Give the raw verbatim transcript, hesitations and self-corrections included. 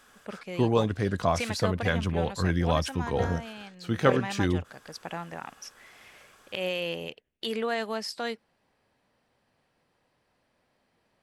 Porque who are willing to pay the cost sí, for some intangible ejemplo, no sé, or ideological goal. So we covered two. Mallorca, que es para donde vamos. Eh, y luego estoy